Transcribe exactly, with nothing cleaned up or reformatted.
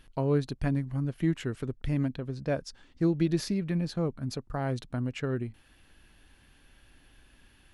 always depending upon the future for the payment of his debts. He will be deceived in his hope and surprised by maturity.